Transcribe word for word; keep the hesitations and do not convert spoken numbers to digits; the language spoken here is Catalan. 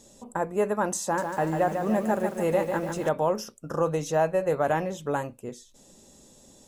havia d'avançar al llarg d'una carretera amb giravolts rodejada de baranes blanques.